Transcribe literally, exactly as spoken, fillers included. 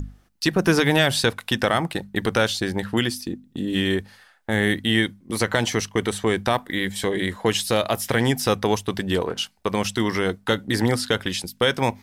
Типа ты загоняешься в какие-то рамки и пытаешься из них вылезти, и, и заканчиваешь какой-то свой этап, и все, и хочется отстраниться от того, что ты делаешь, потому что ты уже как, изменился как личность. Поэтому